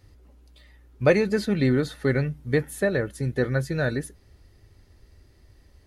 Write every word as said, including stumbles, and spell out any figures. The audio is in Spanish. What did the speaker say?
Varios de sus libros fueron bestsellers internacionales.